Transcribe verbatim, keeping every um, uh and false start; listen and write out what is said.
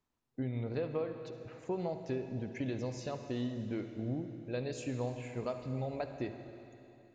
Une révolte fomentée depuis les anciens pays de Wu l'année suivante fut rapidement matée.